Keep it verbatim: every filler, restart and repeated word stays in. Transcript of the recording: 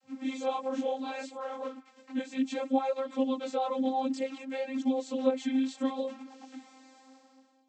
These offers won't last forever. Visit Jeff Wyler, Columbus Automall, and take advantage while selection is strong.